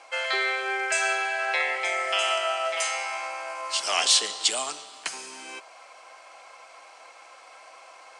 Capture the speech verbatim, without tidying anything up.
So I said, John,